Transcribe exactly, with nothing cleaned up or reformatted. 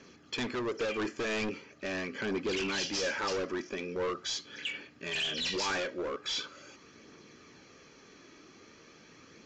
tinker with everything and kind of get an idea how everything works and why it works.